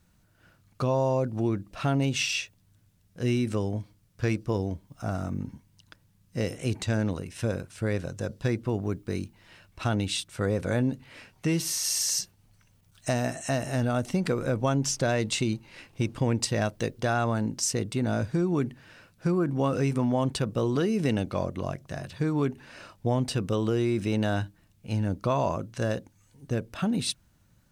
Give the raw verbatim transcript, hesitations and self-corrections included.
God would punish evil people um, eternally, for forever, that people would be punished forever. And this, uh, and I think at one stage he, he points out that Darwin said, you know, who would who would wa- even want to believe in a God like that? Who would want to believe in a in a God that that punished